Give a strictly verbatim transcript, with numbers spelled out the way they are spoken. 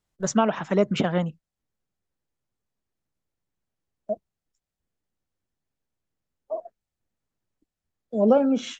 بسمع له حفلات مش اغاني. والله مش